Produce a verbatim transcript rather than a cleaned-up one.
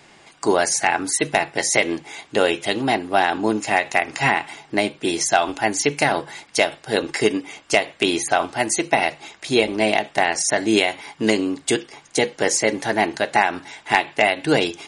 กว่า สามสิบแปดเปอร์เซ็นต์ โดยถึงแม้นว่ามูลค่าการค้าในปี สองพันสิบเก้า จะเพิ่มขึ้นจากปี สองพันสิบแปด เพียงในอัตราเฉลี่ย หนึ่งจุดเจ็ดเปอร์เซ็นต์ เท่านั้นก็ตามหากแต่ด้วย